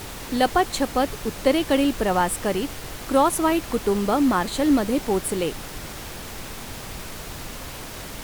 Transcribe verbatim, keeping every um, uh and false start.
लपतछपत उत्तरेकडील प्रवास करीत क्रॉसव्हाईट कुटुंब मार्शलमध्ये पोचले.